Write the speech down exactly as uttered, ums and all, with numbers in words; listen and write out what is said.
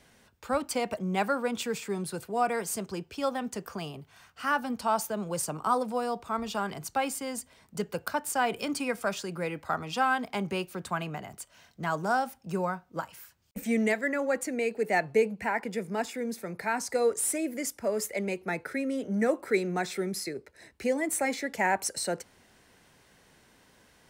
Pro tip, never rinse your shrooms with water, simply peel them to clean. Have and toss them with some olive oil, Parmesan, and spices. Dip the cut side into your freshly grated Parmesan and bake for twenty minutes. Now love your life. If you never know what to make with that big package of mushrooms from Costco, save this post and make my creamy, no cream mushroom soup. Peel and slice your caps, saute